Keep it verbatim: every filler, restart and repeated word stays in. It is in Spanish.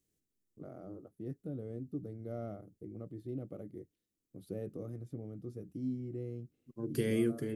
la, la fiesta, el evento tenga, tenga una piscina para que, no sé, todas en ese momento se tiren Ok, y toda ok. la,